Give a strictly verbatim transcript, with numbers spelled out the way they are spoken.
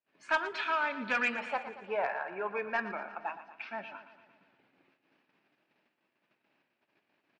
Sometime during the second year, you'll remember about the treasure.